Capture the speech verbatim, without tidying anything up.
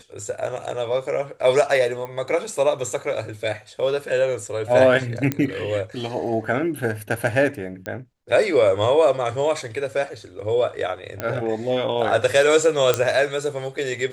بس انا انا بكره او لا يعني ما ما اكرهش الصلاة، بس اكره الفاحش. هو ده فعلا الصلاة اه الفاحش، يعني اللي هو اللي هو وكمان في في تفاهات يعني فاهم. ايوه. ما هو ما هو عشان كده فاحش، اللي هو يعني آه انت والله اه يعني. اتخيل مثلا هو زهقان مثلا، فممكن يجيب